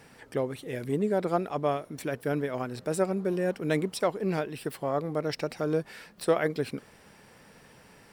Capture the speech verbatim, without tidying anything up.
glaube ich, eher weniger dran, aber vielleicht werden wir auch eines Besseren belehrt. Und dann gibt es ja auch inhaltliche Fragen bei der Stadthalle zur eigentlichen